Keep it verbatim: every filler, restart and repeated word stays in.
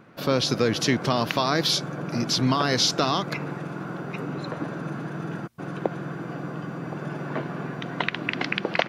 First of those two par fives, it's Maya Stark.